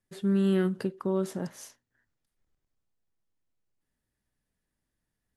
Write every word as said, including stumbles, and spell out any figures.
Dios mío, qué cosas.